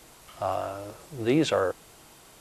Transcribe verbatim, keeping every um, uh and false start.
Uh, these are